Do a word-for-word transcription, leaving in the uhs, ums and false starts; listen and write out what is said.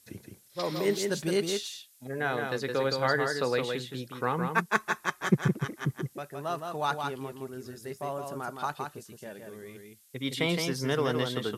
Well, well Minch, Minch the, the bitch. bitch. I don't know. Does, Does it go, it go as hard as Salacious B. Crumb? Fucking love Kawaki and Monkey Lizards. They fall into my pocket pussy category. If you change his middle initial to